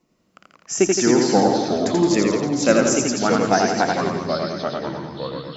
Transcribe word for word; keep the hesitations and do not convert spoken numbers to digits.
six zero four two zero seven six one five five.